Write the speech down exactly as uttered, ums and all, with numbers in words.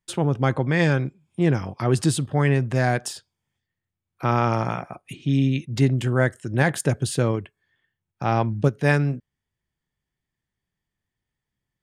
one with Michael Mann, you know, I was disappointed that uh, he didn't direct the next episode. Um, but then